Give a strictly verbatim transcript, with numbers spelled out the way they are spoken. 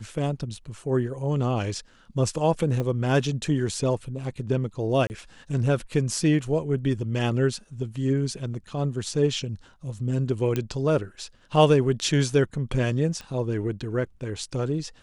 phantoms before your own eyes, must often have imagined to yourself an academical life, and have conceived what would be the manners, the views, and the conversation of men devoted to letters, how they would choose their companions, how they would direct their studies,